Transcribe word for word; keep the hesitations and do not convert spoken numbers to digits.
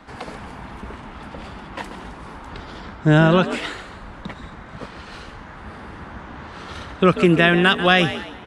Yeah, look. Looking down that way.